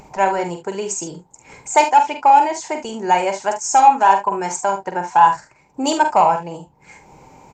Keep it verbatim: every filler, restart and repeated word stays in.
troue in die polisie. Suid-Afrikaners verdien leiers wat saamwerk om misdaad te beveg, nie mekaar nie.